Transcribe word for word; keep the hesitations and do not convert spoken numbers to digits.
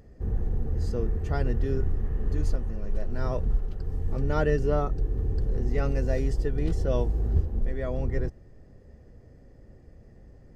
So trying to do do something like that. Now, I'm not as uh, as young as I used to be, so maybe I won't get as